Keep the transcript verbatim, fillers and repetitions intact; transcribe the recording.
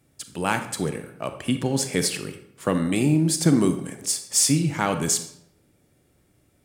Black Twitter, a people's history. From memes to movements. See how this